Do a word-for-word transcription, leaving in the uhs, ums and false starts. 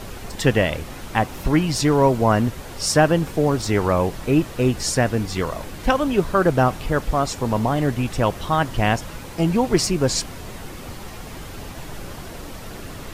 today at three oh one, seven four zero, eight eight seven zero. Tell them you heard about CarePlus from a Minor Detail podcast, and you'll receive a